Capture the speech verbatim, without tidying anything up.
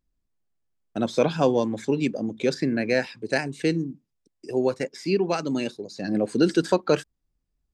انا بصراحة هو المفروض يبقى مقياس النجاح بتاع الفيلم هو تأثيره بعد ما يخلص. يعني لو فضلت تفكر